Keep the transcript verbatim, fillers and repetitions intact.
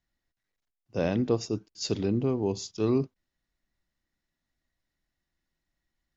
The end of the cylinder was still